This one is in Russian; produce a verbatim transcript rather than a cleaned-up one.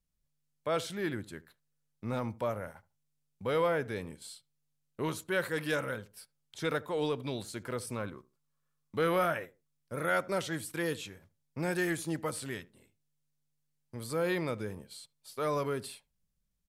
«Пошли, Лютик. Нам пора. Бывай, Деннис». «Успеха, Геральт!» — широко улыбнулся краснолюд. «Бывай! Рад нашей встрече. Надеюсь, не последней». «Взаимно, Деннис. Стало быть,